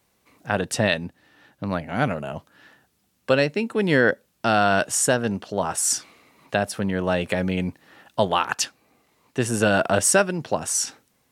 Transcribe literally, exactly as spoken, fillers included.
out of ten. I'm like, I don't know. But I think when you're uh, seven plus, that's when you're like, I mean, a lot. This is a, a seven plus.